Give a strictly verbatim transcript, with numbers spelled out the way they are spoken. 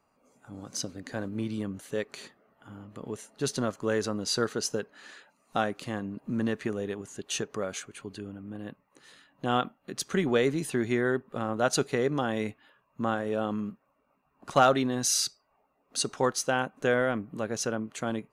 I want something kind of medium thick, uh, but with just enough glaze on the surface that I can manipulate it with the chip brush, which we'll do in a minute. Now it's pretty wavy through here. Uh, that's okay. My my um, cloudiness supports that there. I'm like I said, I'm trying to